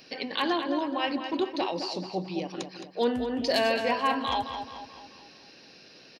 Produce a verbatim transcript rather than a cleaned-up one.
in aller Ruhe mal die Produkte auszuprobieren. Und, und äh, wir haben auch